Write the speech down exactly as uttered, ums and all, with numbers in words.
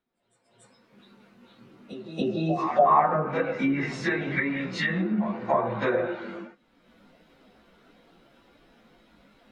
It is part of the eastern region of the